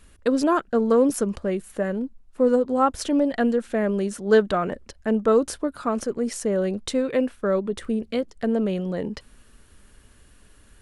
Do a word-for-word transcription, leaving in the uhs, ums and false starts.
It was not a lonesome place then, for the lobstermen and their families lived on it, and boats were constantly sailing to and fro between it and the mainland.